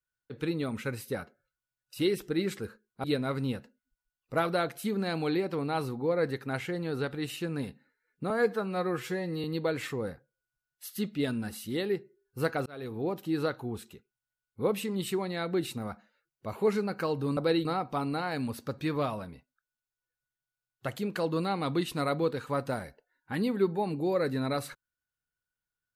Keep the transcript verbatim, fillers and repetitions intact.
при нем шерстят. Все из пришлых, а генов нет. Правда, активные амулеты у нас в городе к ношению запрещены, но это нарушение небольшое. Степенно сели, заказали водки и закуски. В общем, ничего необычного. Похоже на колдуна по найму с подпевалами. Таким колдунам обычно работы хватает. Они в любом городе на расход